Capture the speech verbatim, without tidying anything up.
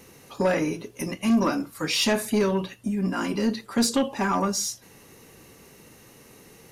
played in England for Sheffield United, Crystal Palace,